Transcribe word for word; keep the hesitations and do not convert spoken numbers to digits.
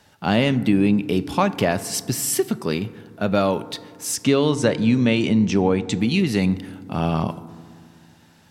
I am doing a podcast specifically about skills that you may enjoy to be using uh,